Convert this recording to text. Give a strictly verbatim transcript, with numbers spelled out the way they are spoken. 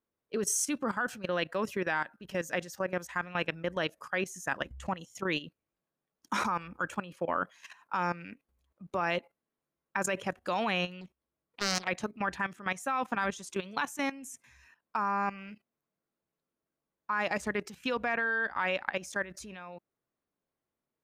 it was super hard for me to like go through that because I just felt like I was having like a midlife crisis at like twenty-three um, or twenty-four. Um, but as I kept going, I took more time for myself and I was just doing lessons. Um, I, I started to feel better. I, I started to, you know,